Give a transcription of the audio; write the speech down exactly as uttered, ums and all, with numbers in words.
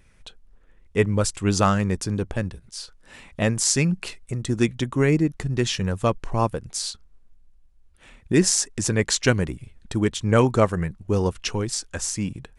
It must resign its independence and sink into the degraded condition of a province. This is an extremity to which no government will of choice accede.